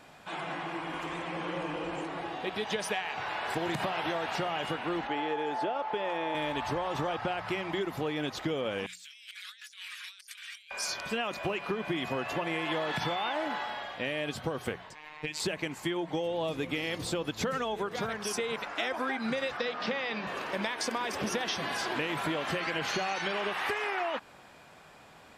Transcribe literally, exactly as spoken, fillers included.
They did just that. forty-five yard try for Grupe. It is up, and it draws right back in beautifully, and it's good. So now it's Blake Grupe for a twenty-eight yard try, and it's perfect. His second field goal of the game. So the turnover turned to save every minute they can and maximize possessions. Mayfield taking a shot, middle to field.